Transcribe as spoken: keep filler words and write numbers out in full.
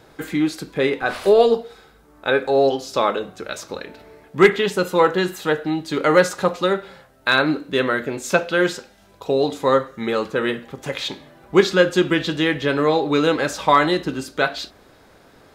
refused to pay at all, and it all started to escalate. British authorities threatened to arrest Cutler, and the American settlers called for military protection, which led to Brigadier General William S. Harney to dispatch